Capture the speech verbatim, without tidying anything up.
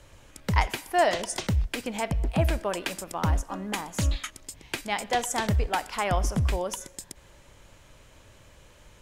At first, you can have everybody improvise en masse. Now, it does sound a bit like chaos, of course,